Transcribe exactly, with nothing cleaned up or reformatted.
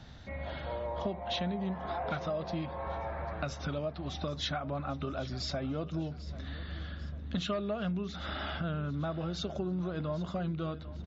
خب شنیدیم قطعاتی از تلاوت استاد شعبان عبدالعزیز صیاد رو. انشاءالله امروز مباحث خودمون رو ادامه خواهیم داد.